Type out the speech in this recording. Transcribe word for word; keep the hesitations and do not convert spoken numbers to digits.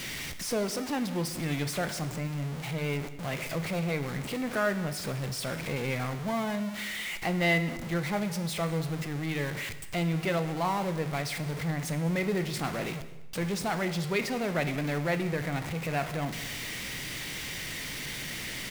So sometimes we'll, you know, you'll start something and, hey, like, okay, hey, we're in kindergarten, let's go ahead and start A A R one, and then you're having some struggles with your reader, and you get a lot of advice from the parents saying, well, maybe they're just not ready. They're just not ready. Just wait till they're ready. When they're ready, they're going to pick it up. Don't